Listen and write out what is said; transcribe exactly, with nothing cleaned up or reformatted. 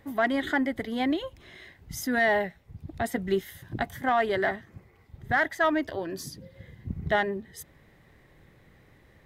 wanneer gaan dit reën nie? So, asseblief, ek vra julle, werk saam met ons, dan